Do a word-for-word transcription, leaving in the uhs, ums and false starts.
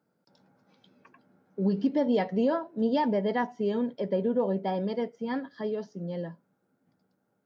Wikipediak dio mila bederatziehun eta hirurogeita hemeretzian jaio zinela.